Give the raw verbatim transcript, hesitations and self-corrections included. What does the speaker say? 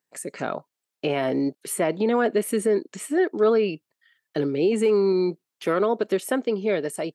Mexico and said, you know what, this isn't, this isn't really an amazing journal, but there's something here, this idea